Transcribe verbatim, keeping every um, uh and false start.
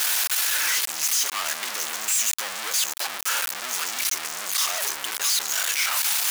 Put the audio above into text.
Il tira un médaillon suspendu à son cou, l'ouvrit et montra aux deux personnages.